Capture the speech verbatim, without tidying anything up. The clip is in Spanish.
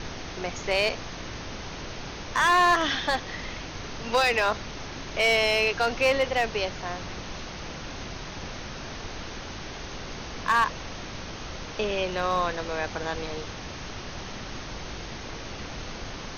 Me sé... ¡Ah! Bueno, eh, ¿con qué letra empiezan? Ah, eh, no, no me voy a acordar ni ahí.